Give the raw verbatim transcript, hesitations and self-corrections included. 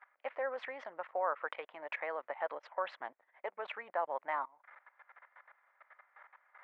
If there was reason before for taking the trail of the Headless Horseman, it was redoubled now.